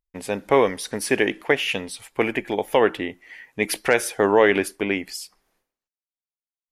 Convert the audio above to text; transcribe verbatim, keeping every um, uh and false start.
and poems consider questions of political authority and express her royalist beliefs.